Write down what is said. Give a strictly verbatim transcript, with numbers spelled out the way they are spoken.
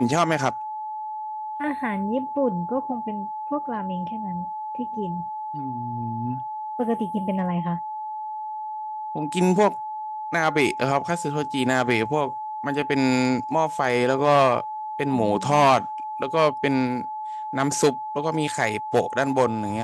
คุณชอบไหมครับอาหารญี่ปุ่นก็คงเป็นพวกราเมงแค่นั้นที่กินอืมปกติกินเป็นอะไรคะผมกินพวกนาเบะครับคัตสึโทจินาเบะพวกมันจะเป็นหม้อไฟแล้วก็เป็นหมูทอดแล้วก็เป็นน้ำซุปแล้วก็มีไข่โปะด้านบนอย่างเงี้ย